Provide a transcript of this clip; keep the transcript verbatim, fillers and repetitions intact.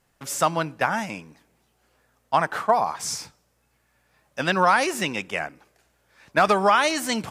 of someone dying on a cross and then rising again. Now, the rising